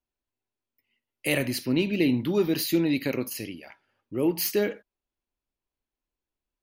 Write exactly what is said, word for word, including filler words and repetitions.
Era disponibile in due versioni di carrozzeria: Roadster